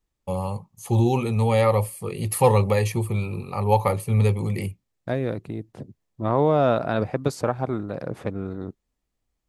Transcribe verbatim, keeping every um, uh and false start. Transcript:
فضول ان هو يعرف يتفرج بقى يشوف ال... على الواقع الفيلم ده بيقول ايه. ايوه اكيد. ما هو انا بحب الصراحه ال- في